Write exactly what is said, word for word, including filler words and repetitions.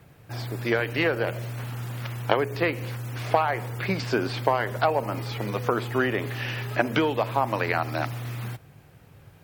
with the idea that I would take five pieces, five elements from the first reading and build a homily on them.